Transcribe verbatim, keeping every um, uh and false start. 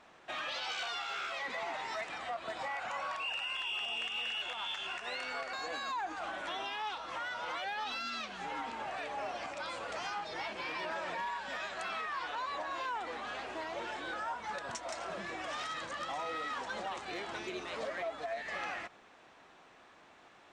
Did he make sure?